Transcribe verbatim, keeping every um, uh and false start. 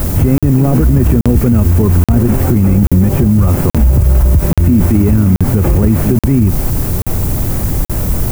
Jane and Robert Mitchum open up for private screening in Mitchum Russell. T C M is the place to be.